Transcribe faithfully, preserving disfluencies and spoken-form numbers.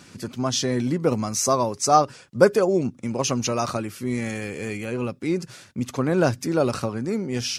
את מה שליברמן, שר האוצר, בתיאום עם ראש הממשלה החליפי יאיר לפיד, מתכונן להטיל על החרדים. יש